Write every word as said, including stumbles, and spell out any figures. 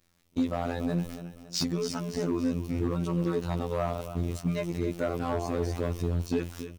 이 말에는 지금 상태로는 이런 정도의 단어가 이미 생략이 되어 있다고 나올 수 있을 것 같아요. 즉